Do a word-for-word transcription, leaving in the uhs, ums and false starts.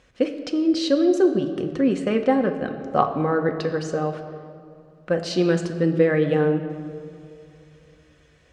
Fifteen shillings a week and three saved out of them, thought Margaret to herself. But she must have been very young.